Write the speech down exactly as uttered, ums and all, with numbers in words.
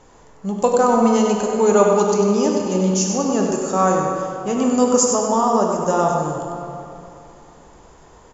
Ну, пока у меня никакой работы нет, я ничего не отдыхаю. Я немного сломала недавно.